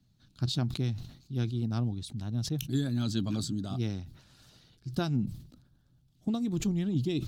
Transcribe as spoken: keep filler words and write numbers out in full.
같이 함께 이야기 나눠보겠습니다. 안녕하세요. 예, 안녕하세요. 반갑습니다. 예, 일단 홍남기 부총리는 이게